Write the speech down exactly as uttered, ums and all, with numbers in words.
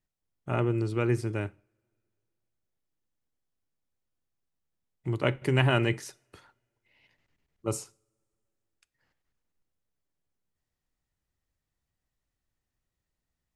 انا بالنسبه لي زيدان. متاكد ان احنا هنكسب. بس.